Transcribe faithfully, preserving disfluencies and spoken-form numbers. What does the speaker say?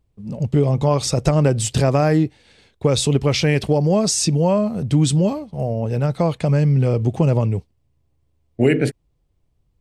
on peut encore s'attendre à du travail quoi, sur les prochains trois mois, six mois, douze mois. Il y en a encore quand même là, beaucoup en avant de nous. Oui, parce